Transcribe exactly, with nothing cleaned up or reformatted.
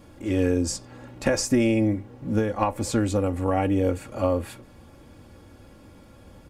is testing the officers on a variety of, of